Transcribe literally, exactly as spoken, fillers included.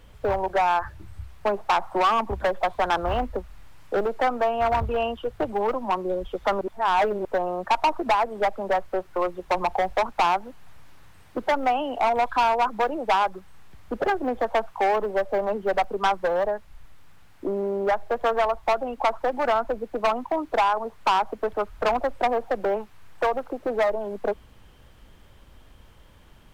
ser um lugar com espaço amplo para estacionamento, ele também é um ambiente seguro, um ambiente familiar, ele tem capacidade de atender as pessoas de forma confortável e também é um local arborizado que transmite essas cores, essa energia da primavera, e as pessoas elas podem ir com a segurança de que vão encontrar um espaço e pessoas prontas para receber todos que quiserem ir para